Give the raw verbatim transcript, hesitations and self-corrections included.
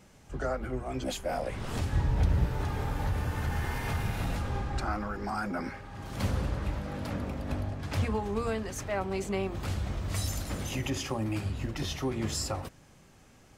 Forgotten who runs this valley. Time to remind them. You will ruin this family's name. You destroy me, you destroy yourself.